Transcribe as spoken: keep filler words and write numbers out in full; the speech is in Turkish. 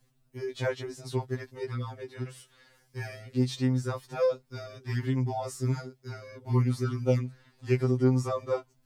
e, çerçevesinde sohbet etmeye devam ediyoruz. E, geçtiğimiz hafta e, devrim boğasını e, boynuzlarından yakaladığımız anda